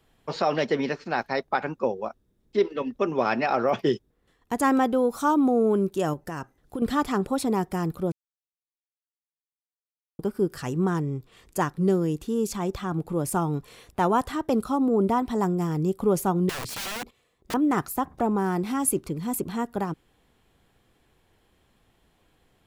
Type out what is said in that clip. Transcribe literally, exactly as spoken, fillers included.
ซองเนี่ยจะมีลักษณะคล้ายปลาทังโกะอะจิ้มนมข้นหวานเนี่ยอร่อยอาจารย์มาดูข้อมูลเกี่ยวกับคุณค่าทางโภชนาการครัวก็คือไขมันจากเนยที่ใช้ทำครัวซองแต่ว่าถ้าเป็นข้อมูลด้านพลังงานนี่ครัวซองหนึ่งชิ้นน้ำหนักสักประมาณ ห้าสิบถึงห้าสิบห้ากรัม